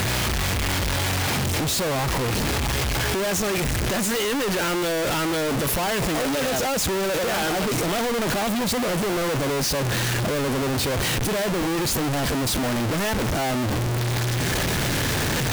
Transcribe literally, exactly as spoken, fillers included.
I'm so awkward. Yeah, that's like that's the image on the on the, the flyer thing. Oh yeah, that's us. We're like, yeah, I think, am I holding a coffee or something? I don't know what that is, so I gotta look a little into it. Dude, I had the weirdest thing happen this morning. What happened? Um,